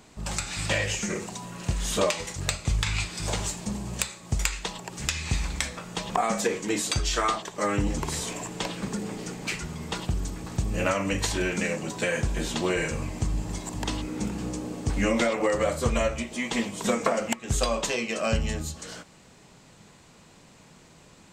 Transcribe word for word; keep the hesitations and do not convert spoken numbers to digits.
extra. So I'll take me some chopped onions and I'll mix it in there with that as well. You don't gotta worry about sometimes you, you can sometimes you can saute your onions